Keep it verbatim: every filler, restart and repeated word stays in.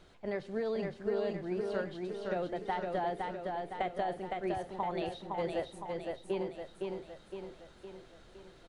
And there's really and there's good really research, research to show that that show does that does that does increase pollination visits, visits in in in. in